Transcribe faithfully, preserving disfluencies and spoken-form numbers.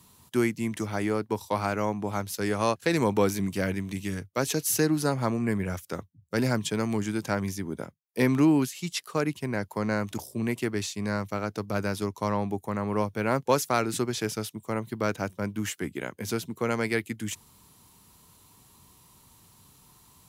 دویدیم تو حیاط با خواهرام، با همسایه‌ها، خیلی ما بازی می‌کردیم دیگه. بعد شاید سه روزم حموم نمی‌رفتم، ولی همچنان موجود تمیزی بودم. امروز هیچ کاری که نکنم، تو خونه که بشینم، فقط تا بعد از ظهر کارامو بکنم و راه برم، باز فردا صبحش احساس می‌کنم که باید حتما دوش بگیرم. احساس می‌کنم اگر که دوش